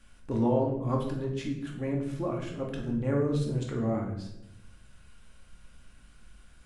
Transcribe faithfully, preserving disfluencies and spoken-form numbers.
The long, obstinate cheeks ran flush up to the narrow, sinister eyes.